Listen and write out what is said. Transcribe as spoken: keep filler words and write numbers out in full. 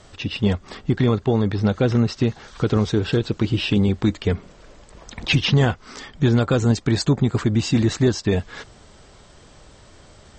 в Чечне, и климат полной безнаказанности, в котором совершаются похищения и пытки. Чечня, безнаказанность преступников и бессилие следствия.